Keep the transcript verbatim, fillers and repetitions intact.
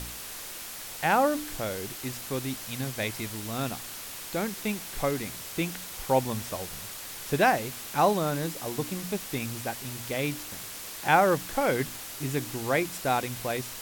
Hour of Code is for the innovative learner. Don't think coding, think problem solving. Today, our learners are looking for things that engage them. Hour of Code is a great starting place